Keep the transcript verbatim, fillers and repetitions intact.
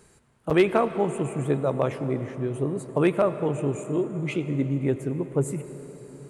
Amerikan konsolosluğu üzerinden başvurmayı düşünüyorsanız, Amerikan konsolosluğu bu şekilde bir yatırımı pasif